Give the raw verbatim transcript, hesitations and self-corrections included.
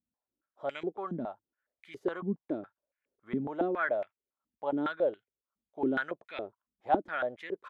हनमकोंडा, किसरगुट्टा, वेमुलावाडा, पनागल, कोलानुपका ह्या थळांचेर